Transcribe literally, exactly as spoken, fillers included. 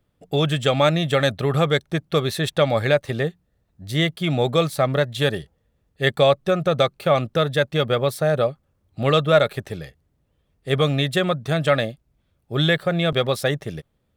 ଉଜ୍ ଜମାନୀ ଜଣେ ଦୃଢ଼ ବ୍ୟକ୍ତିତ୍ୱ ବିଶିଷ୍ଟ ମହିଳା ଥିଲେ ଯିଏକି ମୋଗଲ ସାମ୍ରାଜ୍ୟରେ ଏକ ଅତ୍ୟନ୍ତ ଦକ୍ଷ ଅନ୍ତର୍ଜାତୀୟ ବ୍ୟବସାୟର ମୂଳଦୁଆ ରଖିଥିଲେ ଏବଂ ନିଜେ ମଧ୍ୟ ଜଣେ ଉଲ୍ଲେଖନୀୟ ବ୍ୟବସାୟୀ ଥିଲେ ।